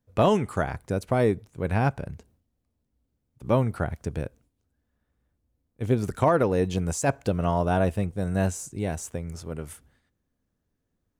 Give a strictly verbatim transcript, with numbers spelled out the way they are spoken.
Bone cracked. That's probably what happened. The bone cracked a bit. If it was the cartilage and the septum and all that, I think then this, yes, things would have